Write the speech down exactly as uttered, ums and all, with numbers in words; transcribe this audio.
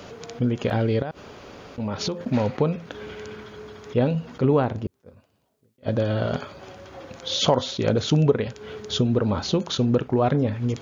memiliki aliran masuk maupun yang keluar gitu. Ada source ya, ada sumber ya, sumber masuk, sumber keluarnya gitu.